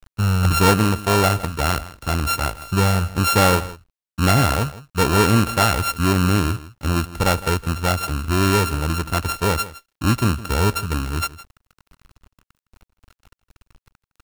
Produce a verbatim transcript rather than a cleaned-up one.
Mm. Is there even a full life of that kind of stuff? Yeah. And so, now that we're in Christ, you and me, and we've put our faith and trust in who He is and what He's accomplished for us, we can go to the nations.